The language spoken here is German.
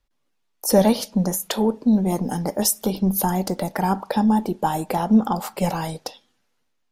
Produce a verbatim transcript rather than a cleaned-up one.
Zur Rechten des Toten werden an der östlichen Seite der Grabkammer die Beigaben aufgereiht.